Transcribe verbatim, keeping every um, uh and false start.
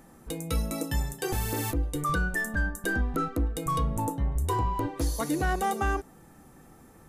Wakina mama